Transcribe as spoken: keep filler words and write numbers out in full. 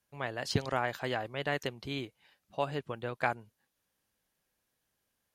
เชียงใหม่และเชียงรายขยายไม่ได้เต็มที่ เพราะเหตุผลเดียวกัน